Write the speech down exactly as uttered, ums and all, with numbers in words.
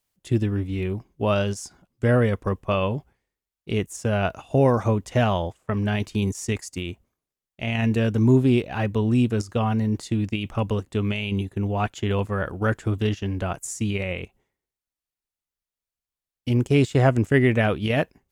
to the review was very apropos. It's uh, Horror Hotel from nineteen sixty. And uh, the movie, I believe, has gone into the public domain. You can watch it over at retrovision dot c a. In case you haven't figured it out yet,